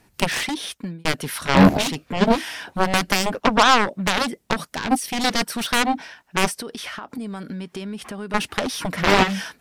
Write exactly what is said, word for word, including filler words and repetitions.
Geschichten mir die Frauen schicken, wo man denkt, oh wow, weil auch ganz viele dazu schreiben, weißt du, ich habe niemanden, mit dem ich darüber sprechen kann.